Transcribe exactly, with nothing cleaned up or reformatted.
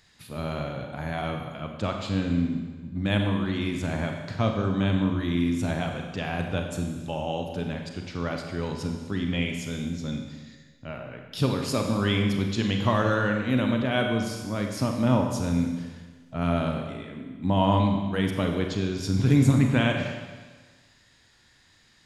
uh, I have abduction memories, I have cover memories, I have a dad that's involved in extraterrestrials and Freemasons and uh, killer submarines with Jimmy Carter, and you know, my dad was like something else, and uh, mom raised by witches and things like that.